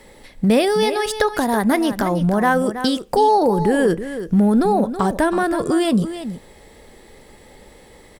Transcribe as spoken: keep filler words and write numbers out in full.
目上の人から何かをもらうイコール物を頭の上に